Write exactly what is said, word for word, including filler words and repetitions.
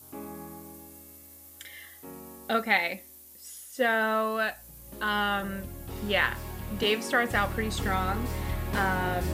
Okay, so, um, yeah, Dave starts out pretty strong. Um,